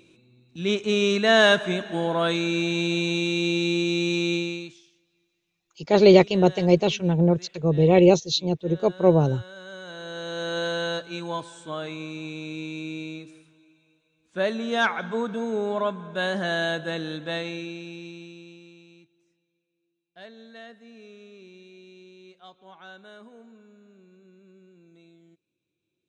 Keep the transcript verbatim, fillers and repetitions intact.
لإيلاف قريش. Ikasle jakin baten gaitasunak neurtzeko berariaz diseinaturiko proba da. فليعبدوا رب هذا البيت الذي أطعمهم